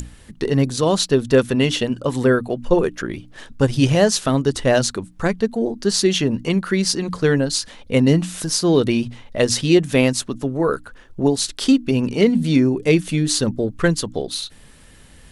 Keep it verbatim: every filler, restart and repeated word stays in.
an exhaustive definition of lyrical poetry, but he has found the task of practical decision increase in clearness and in facility as he advanced with the work, whilst keeping in view a few simple principles.